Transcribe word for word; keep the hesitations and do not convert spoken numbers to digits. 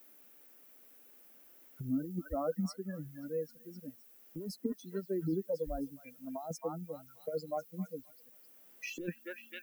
हमारी प्रायोरिटीज पे हमारे ऐसे किस ये कुछ चीज़ों पे दूरी का दबाई नमाज पढ़नी है फर्ज नमाज नहीं पढ़ सकते शिर्क